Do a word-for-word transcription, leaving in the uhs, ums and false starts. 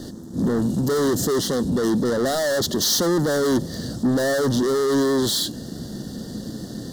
they're very efficient. They, they allow us to survey large areas